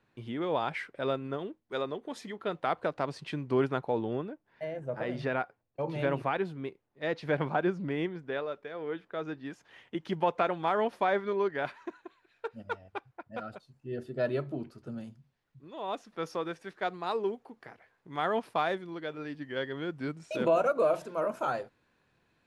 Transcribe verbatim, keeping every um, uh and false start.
Rio, eu acho. Ela não, ela não conseguiu cantar porque ela tava sentindo dores na coluna. É, Aí exatamente. gera, É o tiveram meme. vários, me- é, tiveram vários memes dela até hoje por causa disso e que botaram Maroon five no lugar. É, eu acho que eu ficaria puto também. Nossa, o pessoal deve ter ficado maluco, cara. Maroon five no lugar da Lady Gaga, meu Deus do céu. Embora eu goste do Maroon five.